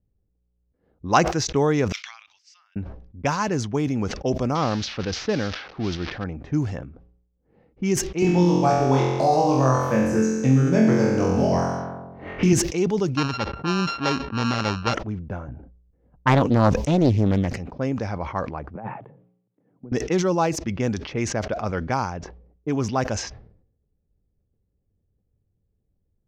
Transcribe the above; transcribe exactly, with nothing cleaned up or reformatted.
Like the story of the prodigal son, God is waiting with open arms for the sinner who is returning to him. He is able to wipe away all of our offenses and remember them no more. He is able to give us a clean slate no matter what we've done. I don't know of any human that can claim to have a heart like that. When the Israelites began to chase after other gods, it was like a